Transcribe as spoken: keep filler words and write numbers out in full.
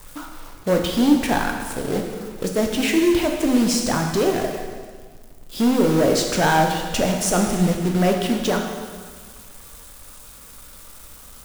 What he tried for was that you shouldn't have the least idea. He always tried to have something that would make you jump.